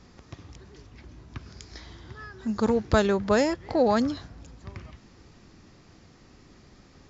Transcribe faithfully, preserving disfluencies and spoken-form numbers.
группа любэ конь